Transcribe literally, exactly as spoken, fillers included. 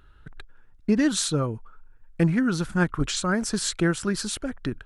It is so, and here is a fact which science has scarcely suspected.